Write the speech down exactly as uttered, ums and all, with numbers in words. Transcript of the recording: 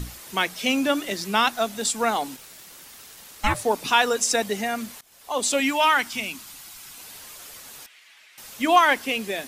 My kingdom is not of this realm. Therefore Pilate said to him, oh, so you are a king. You are a king then.